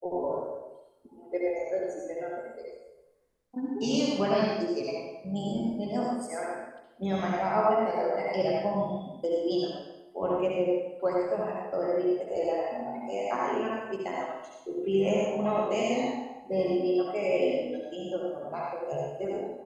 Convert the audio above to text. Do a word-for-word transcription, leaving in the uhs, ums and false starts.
o dependiendo del sistema que estés. Y bueno, yo tiene mi, mi negocio. Mi mamá era ahora era con del vino, porque te puedes tomar todo el vino que te dé la gana. Que hay una copita, tú pides una botella del vino que no tinto, no blanco, que te gusta.